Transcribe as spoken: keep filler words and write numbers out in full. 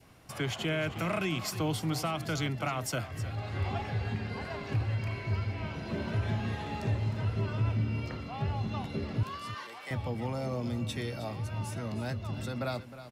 Ještě tvrdých sto osmdesát vteřin práce. Povolil Minči a musel hned přebrat.